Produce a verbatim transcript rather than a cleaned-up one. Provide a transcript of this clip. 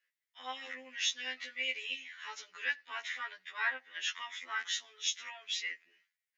Ofrûne sneontemiddei hat in grut part fan it doarp in skoft lang sûnder stroom sitten.